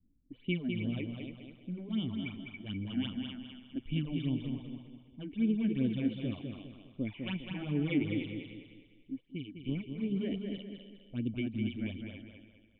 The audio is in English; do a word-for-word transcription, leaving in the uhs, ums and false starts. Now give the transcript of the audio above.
The ceiling lights in the lounge run round, the panels open, and through the windows I saw, for a half-hour radius, the city brightly lit by the baby's red.